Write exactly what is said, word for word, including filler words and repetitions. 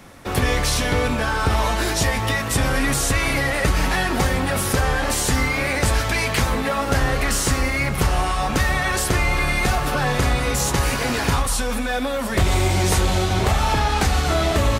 Picture now, shake it till you see it, and when your fantasies become your legacy, promise me a place in your house of memories.